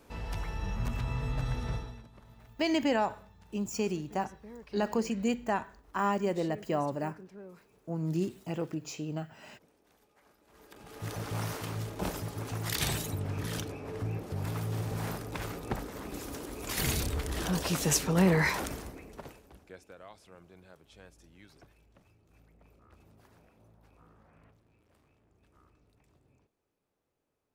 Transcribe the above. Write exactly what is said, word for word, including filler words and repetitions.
Venne però inserita la cosiddetta aria della piovra. Un dì ero piccina. I'll keep this for later. Guess that Oseram didn't have a chance to use it.